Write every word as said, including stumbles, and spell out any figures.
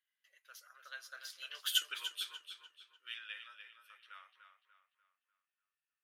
Etwas anderes als Linux zu benutzen, will Lennart verklagen.